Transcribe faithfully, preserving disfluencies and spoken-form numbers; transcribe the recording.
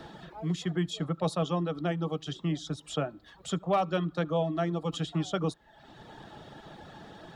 musi być wyposażone w najnowocześniejszy sprzęt. Przykładem tego najnowocześniejszego